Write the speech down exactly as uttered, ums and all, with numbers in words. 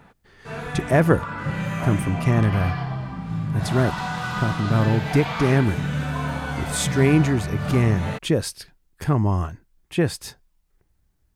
to ever come from Canada. That's right, talking about old Dick Dameron with Strangers Again. Just, come on, just